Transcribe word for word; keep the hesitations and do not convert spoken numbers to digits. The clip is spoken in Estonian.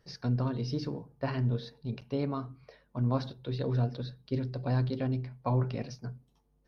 Skandaali sisu, tähendus ning teema on vastutus ja usaldus, kirjutab ajakirjanik Paul Kersna.